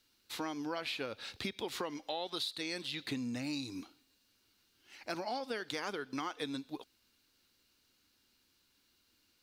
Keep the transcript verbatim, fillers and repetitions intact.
from Russia, people from all the stands you can name. And we're all there gathered, not in the...